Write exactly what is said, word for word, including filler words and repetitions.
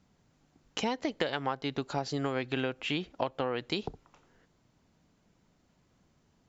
Can I take the M R T to Casino Regulatory Authority?